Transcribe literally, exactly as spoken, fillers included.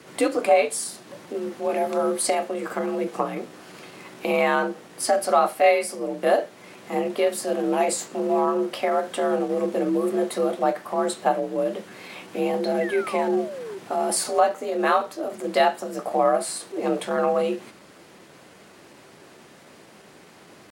duplicates whatever sample you're currently playing and sets it off phase a little bit, and it gives it a nice warm character and a little bit of movement to it like a chorus pedal would. And uh, you can uh, select the amount of the depth of the chorus internally